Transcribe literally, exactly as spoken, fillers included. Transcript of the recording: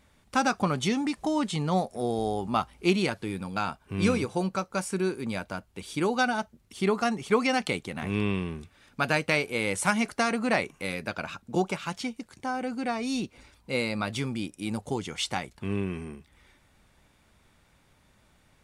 ただこの準備工事の、まあ、エリアというのがいよいよ本格化するにあたって広がら、広が、広げなきゃいけない。うん、まあ、大体、えー、さんヘクタールぐらい、えー、だから合計はちヘクタールぐらい、えーまあ、準備の工事をしたいと。うん